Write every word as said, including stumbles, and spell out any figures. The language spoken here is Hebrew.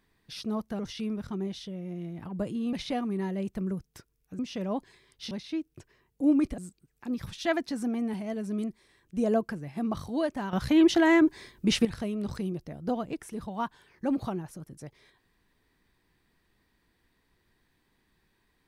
שנות ה-שלושים וחמש ארבעים אשר מנהלי התעמלות. אז שלו, שראשית, הוא מת... אני חושבת שזה מנהל איזה מין דיאלוג כזה. הם מכרו את הערכים שלהם בשביל חיים נוחים יותר. דור ה-X לכאורה לא מוכן לעשות את זה.